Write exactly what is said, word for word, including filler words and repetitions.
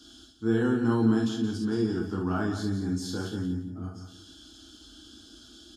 There no mention is made of the rising and setting of